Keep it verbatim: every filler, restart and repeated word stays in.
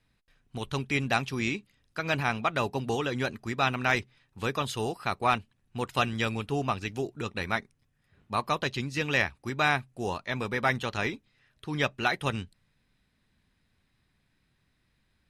Một thông tin đáng chú ý, các ngân hàng bắt đầu công bố lợi nhuận quý ba năm nay với con số khả quan, một phần nhờ nguồn thu mảng dịch vụ được đẩy mạnh. Báo cáo tài chính riêng lẻ quý ba của em bê Bank cho thấy thu nhập lãi thuần